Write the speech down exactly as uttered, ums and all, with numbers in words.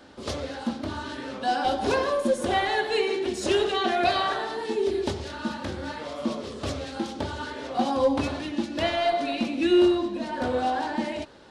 The cross is heavy, but you gotta ride. Oh, we've been married, you gotta ride.